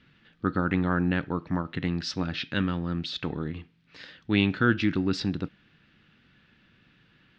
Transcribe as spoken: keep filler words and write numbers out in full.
regarding our network marketing slash M L M story. We encourage you to listen to the